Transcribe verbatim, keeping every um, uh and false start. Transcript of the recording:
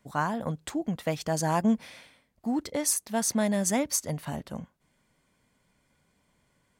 Moral- und Tugendwächter sagen, gut ist, was meiner Selbstentfaltung